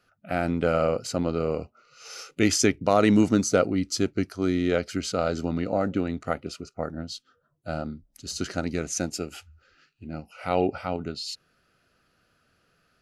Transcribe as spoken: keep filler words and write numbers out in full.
and uh, some of the basic body movements that we typically exercise when we are doing practice with partners, um, just to kind of get a sense of, you know, how how does